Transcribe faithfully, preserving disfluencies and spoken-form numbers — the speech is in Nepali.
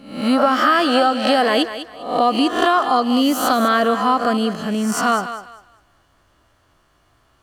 विवाह यज्ञलाई पवित्र अग्नि समारोह पनि भनिन्छ।